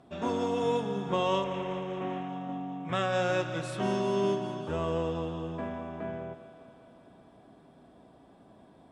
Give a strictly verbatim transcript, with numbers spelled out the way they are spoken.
مقصودا